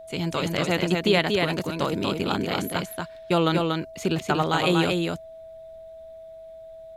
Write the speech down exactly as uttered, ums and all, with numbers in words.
siihen toiseen, ja sä tiedät, kuinka se toimii tilanteessa, jolloin, jolloin sillä tavalla ei ole